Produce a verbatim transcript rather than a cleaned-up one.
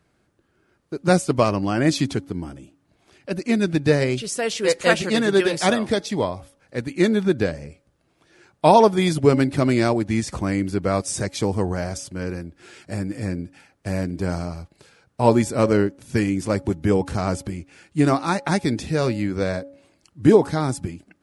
That's the bottom line. And she took the money. At the end of the day, she says she was pressured into doing so. I didn't cut you off. At the end of the day, all of these women coming out with these claims about sexual harassment and and and and uh, all these other things, like with Bill Cosby. You know, I, I can tell you that Bill Cosby